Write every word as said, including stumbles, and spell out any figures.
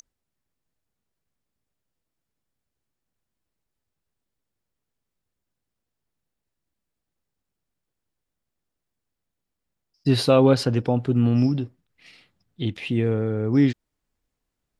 C'est ça, ouais, ça dépend un peu de mon mood. Et puis, euh, oui,